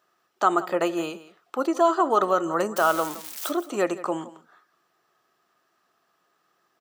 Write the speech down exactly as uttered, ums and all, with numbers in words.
தமக்கிடையே புதிதாக ஒருவர் நுழைந்தாலும் துரத்தி அடிக்கும்